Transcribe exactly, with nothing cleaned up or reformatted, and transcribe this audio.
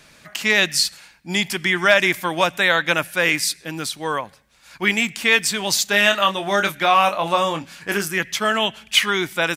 Kids need to be ready for what they are going to face in this world. We need kids who will stand on the Word of God alone. It is the eternal truth that is